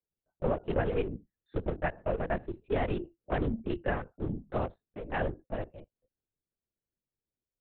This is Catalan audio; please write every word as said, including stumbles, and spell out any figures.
o equivalent suportat pel beneficiari quan indica un cost ben alt per aquest.